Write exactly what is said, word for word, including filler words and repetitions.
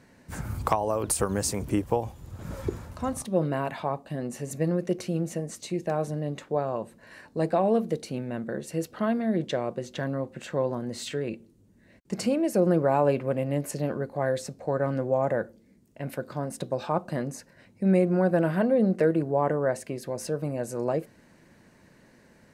call-outs or missing people. Constable Matt Hopkins has been with the team since two thousand twelve. Like all of the team members, his primary job is general patrol on the street. The team is only rallied when an incident requires support on the water. And for Constable Hopkins, who made more than one hundred thirty water rescues while serving as a life